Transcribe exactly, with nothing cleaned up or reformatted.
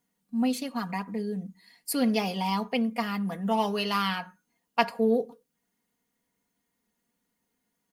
ไม่ใช่ความราบรื่น ส่วนใหญ่แล้วเป็นการเหมือนรอเวลาปะทุ